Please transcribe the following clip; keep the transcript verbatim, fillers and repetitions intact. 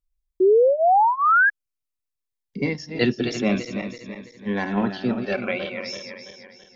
Es el presente, la noche de Reyes.